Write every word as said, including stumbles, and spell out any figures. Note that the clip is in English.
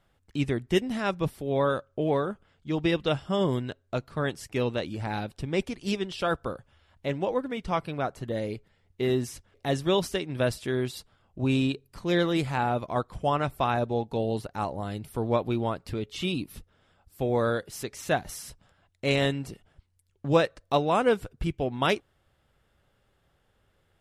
either didn't have before, or you'll be able to hone a current skill that you have to make it even sharper. And what we're going to be talking about today is, as real estate investors, we clearly have our quantifiable goals outlined for what we want to achieve for success. And what a lot of people might